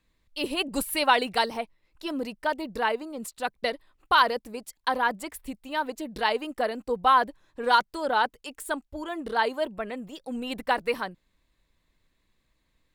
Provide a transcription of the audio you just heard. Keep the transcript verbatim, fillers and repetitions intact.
ਇਹ ਗੁੱਸੇ ਵਾਲੀ ਗੱਲ ਹੈ ਕੀ ਅਮਰੀਕਾ ਦੇ ਡਰਾਈਵਿੰਗ ਇੰਸਟ੍ਰਕਟਰ ਭਾਰਤ ਵਿੱਚ ਅਰਾਜਕ ਸਥਿਤੀਆਂ ਵਿੱਚ ਡਰਾਈਵਿੰਗ ਕਰਨ ਤੋਂ ਬਾਅਦ ਰਾਤੋ ਰਾਤ ਇੱਕ ਸੰਪੂਰਨ ਡਰਾਈਵਰ ਬਣਨ ਦੀ ਉਮੀਦ ਕਰਦੇ ਹਨ।